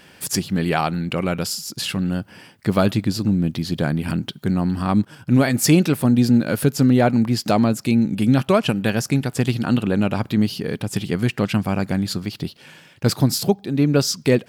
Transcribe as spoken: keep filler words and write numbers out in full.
fünfzig Milliarden Dollar, das ist schon eine gewaltige Summe, die sie da in die Hand genommen haben. Und nur ein Zehntel von diesen vierzehn Milliarden, um die es damals ging, ging nach Deutschland. Der Rest ging tatsächlich in andere Länder, da habt ihr mich äh, tatsächlich erwischt. Deutschland war da gar nicht so wichtig. Das Konstrukt, in dem das Geld